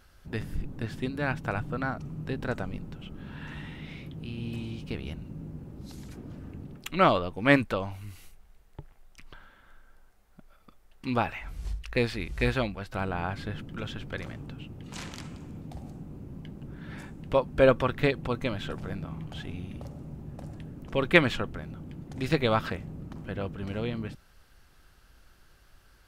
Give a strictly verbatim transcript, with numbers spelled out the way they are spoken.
descienden hasta la zona de tratamientos. Y qué bien. Nuevo documento. Vale, que sí, que son vuestras las, los experimentos. Po, pero ¿por qué, ¿por qué me sorprendo? Sí. ¿Por qué me sorprendo? Dice que baje, pero primero voy a investigar.